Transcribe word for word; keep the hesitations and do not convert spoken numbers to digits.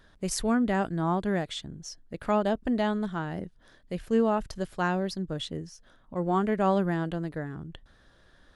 They swarmed out in all directions. They crawled up and down the hive. They flew off to the flowers and bushes, or wandered all around on the ground.